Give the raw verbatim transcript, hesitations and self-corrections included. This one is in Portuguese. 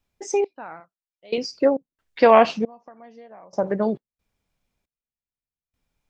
aceitar. É isso que eu que eu acho de uma forma geral, sabe, não